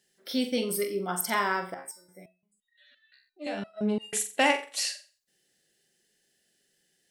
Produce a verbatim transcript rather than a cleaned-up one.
key things that you must have, that sort of thing. Yeah, I mean, expect